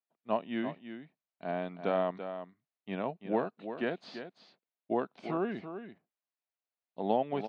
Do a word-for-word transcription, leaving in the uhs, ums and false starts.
not you, not you. And, and um, um, you know, you work, know, work gets, gets worked through, through, along with